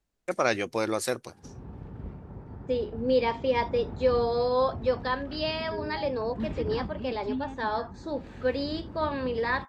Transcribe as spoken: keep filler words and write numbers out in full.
para yo poderlo hacer, pues. Sí, mira, fíjate, yo, yo cambié una Lenovo que tenía porque el año pasado sufrí con mi laptop